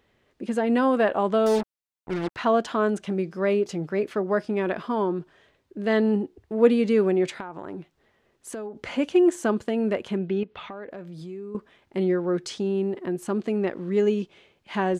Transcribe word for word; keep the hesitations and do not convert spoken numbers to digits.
Because I know that although, you know, Pelotons can be great and great for working out at home, then what do you do when you're traveling? So picking something that can be part of you and your routine and something that really has